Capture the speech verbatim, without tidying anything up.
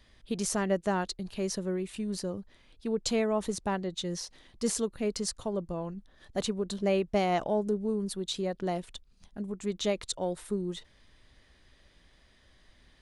He decided that, in case of a refusal, he would tear off his bandages, dislocate his collarbone, that he would lay bare all the wounds which he had left, and would reject all food.